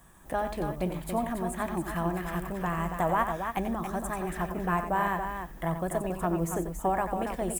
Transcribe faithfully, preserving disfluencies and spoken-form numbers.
ก็ถือว่าเป็นช่วงธรรมชาติของเขานะคะคุณบาสแต่ว่าอันนี้หมอเข้าใจนะคะคุณบาสว่าเราก็จะมีความรู้สึกเพราะเราก็ไม่เคย